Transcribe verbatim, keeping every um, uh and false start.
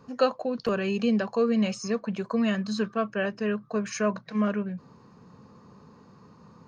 kuvuga ko utora yirinda ko wino yashyize ku gikumwe yanduza urupapuro aratora kuko bishobora gutuma rubi